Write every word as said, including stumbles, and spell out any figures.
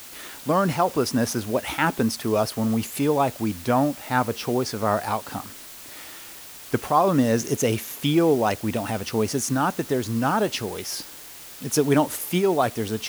Learned helplessness is what happens to us when we feel like we don't have a choice of our outcome. The problem is, it's a feel like we don't have a choice. It's not that there's not a choice. It's that we don't feel like there's a